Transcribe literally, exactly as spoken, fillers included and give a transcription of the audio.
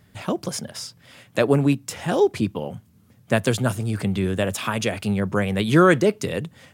helplessness. That when we tell people that there's nothing you can do, that it's hijacking your brain, that you're addicted,